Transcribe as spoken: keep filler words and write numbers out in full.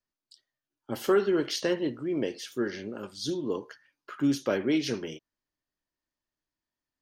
A further extended remix version of Zoolook produced by Razormaid!